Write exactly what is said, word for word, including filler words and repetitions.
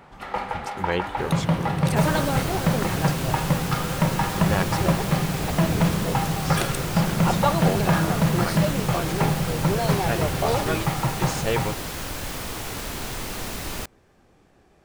Radio screen. Maximum. Disable.